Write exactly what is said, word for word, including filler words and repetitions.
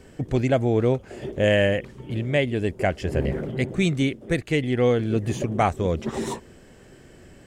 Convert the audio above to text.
gruppo di lavoro eh, il meglio del calcio italiano, e quindi perché gli l'ho disturbato oggi?